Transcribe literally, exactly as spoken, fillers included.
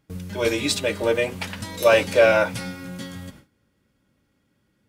the way they used to make a living, like uh,